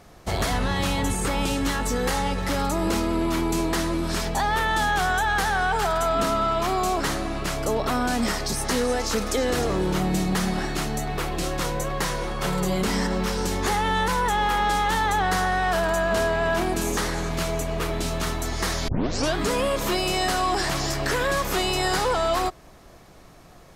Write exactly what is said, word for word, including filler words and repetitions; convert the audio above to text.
Am I insane not to let go? Oh, go on, just do what you do. And it hurts. We'll bleed for you.